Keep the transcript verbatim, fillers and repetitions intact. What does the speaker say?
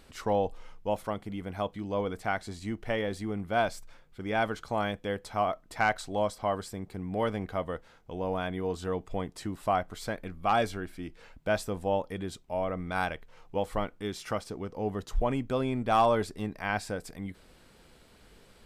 control. Wealthfront could even help you lower the taxes you pay as you invest. For the average client, their ta- tax loss harvesting can more than cover the low annual zero point two five percent advisory fee. Best of all, it is automatic. Wealthfront is trusted with over twenty billion dollars in assets, and you